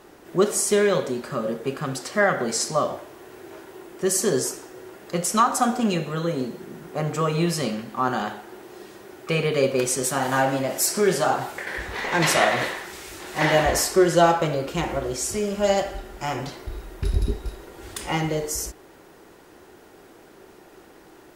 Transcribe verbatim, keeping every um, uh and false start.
With serial decode, it becomes terribly slow. This is, it's not something you'd really enjoy using on a day-to-day basis, and I mean, it screws up. I'm sorry. And then it screws up and you can't really see it, and, and it's